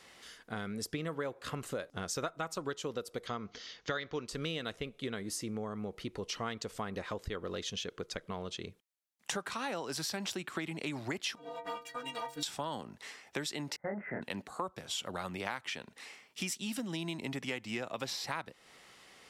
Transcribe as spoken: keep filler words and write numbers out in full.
Um, there's been a real comfort. Uh, so that that's a ritual that's become very important to me. And I think, you know, you see more and more people trying to find a healthier relationship with technology. Turkyle is essentially creating a ritual around turning off his phone. There's intention and purpose around the action. He's even leaning into the idea of a Sabbath.